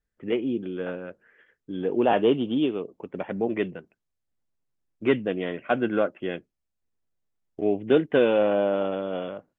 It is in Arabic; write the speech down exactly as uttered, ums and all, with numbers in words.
ابتدائي ل- لاولى اعدادي دي كنت بحبهم جدا جدا يعني لحد دلوقتي يعني. وفضلت آه،